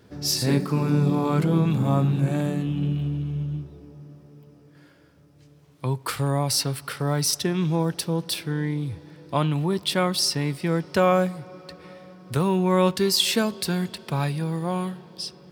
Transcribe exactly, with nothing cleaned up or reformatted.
Secundorum, Amen. O cross of Christ, immortal tree, on which our Saviour died, the world is sheltered by your arms.